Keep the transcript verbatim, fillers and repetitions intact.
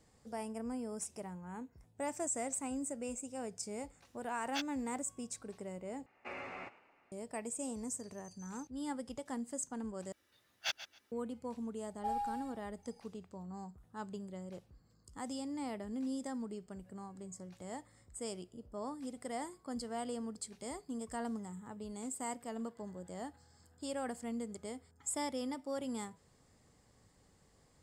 பயங்கரமாக யோசிக்கிறாங்க. ப்ரொஃபஸர் சயின்ஸை பேசிக்காக வச்சு ஒரு அரை மணி நேரம் ஸ்பீச் கொடுக்குறாரு. கடைசியாக என்ன சொல்கிறாருன்னா, நீ அவகிட்ட கன்ஃபஸ் பண்ணும்போது ஓடி போக முடியாத அளவுக்கான ஒரு இடத்துக்கு கூட்டிகிட்டு போகணும் அப்படிங்கிறாரு. அது என்ன இடம்னு நீ தான் முடிவு பண்ணிக்கணும் அப்படின்னு சொல்லிட்டு, சரி இப்போது இருக்கிற கொஞ்சம் வேலையை முடிச்சுக்கிட்டு நீங்கள் கிளம்புங்க அப்படின்னு சார் கிளம்ப போகும்போது ஹீரோட ஃப்ரெண்டு வந்துட்டு, சார் என்ன போகிறீங்க